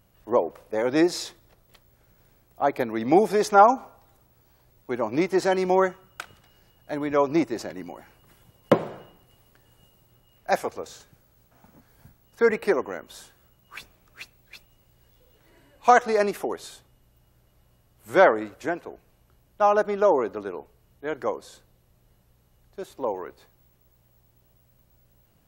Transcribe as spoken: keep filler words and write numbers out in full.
rope. There it is. I can remove this now. We don't need this anymore. And we don't need this anymore. Effortless. thirty kilograms. Hardly any force. Very gentle. Now let me lower it a little. There it goes. Just lower it.